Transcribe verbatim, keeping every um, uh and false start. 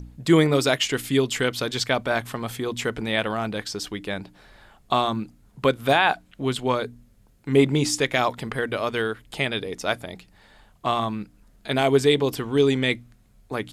doing those extra field trips. I just got back from a field trip in the Adirondacks this weekend. Um, but that was what made me stick out compared to other candidates, I think. Um, and I was able to really make, like,